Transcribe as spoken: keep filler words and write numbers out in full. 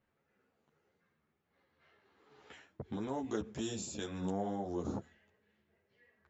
много песен новых